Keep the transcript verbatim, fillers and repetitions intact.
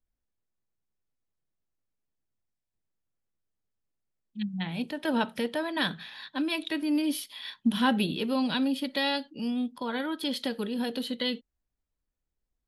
হ্যাঁ, এটা তো ভাবতে হয়। তবে না, আমি একটা জিনিস ভাবি এবং আমি সেটা উম, করারও চেষ্টা করি, হয়তো সেটা